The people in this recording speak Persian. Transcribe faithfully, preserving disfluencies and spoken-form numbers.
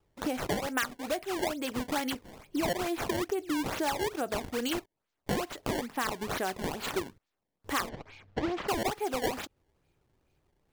کشور محبوبتون زندگی کنید یا رشته‌ای که دوست دارید رو بخونید، قطعاً فرد شاد هستید. پس این صحبت درست